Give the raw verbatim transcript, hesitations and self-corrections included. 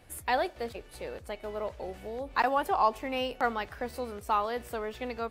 I like this shape too. It's like a little oval. I want to alternate from like crystals and solids, so we're just gonna go